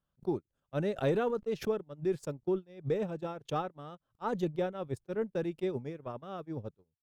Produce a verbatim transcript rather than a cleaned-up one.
સંકુલ અને ઐરાવતેશ્વર મંદિર સંકુલને બે હજાર ચારમાં આ જગ્યાના વિસ્તરણ તરીકે ઉમેરવામાં આવ્યું હતું.